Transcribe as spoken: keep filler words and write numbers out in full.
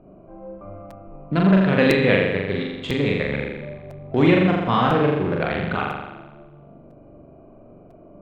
നമ്മുടെ കടലിൻ്റെ അടിത്തട്ടിൽ ചിലയിടങ്ങളിൽ ഉയർന്ന പാറകൾക്കുള്ളതായും കാണാം.